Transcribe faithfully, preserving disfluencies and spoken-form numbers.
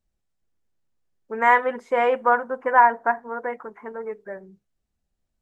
ونعمل شاي برضو كده على الفحم، برضه هيكون حلو جدا.